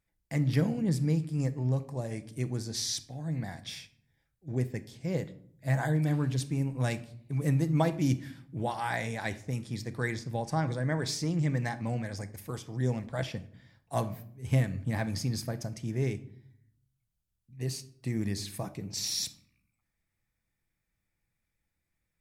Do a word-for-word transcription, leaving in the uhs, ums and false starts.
And Joan is making it look like it was a sparring match with a kid. And I remember just being like, and it might be why I think he's the greatest of all time, because I remember seeing him in that moment as like the first real impression of him, you know, having seen his fights on T V. This dude is fucking sp-